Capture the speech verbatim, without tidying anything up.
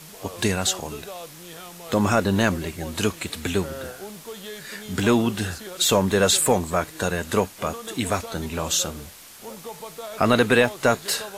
åt deras håll. De hade nämligen druckit blod. Blod som deras fångvaktare droppat i vattenglasen. Han hade berättat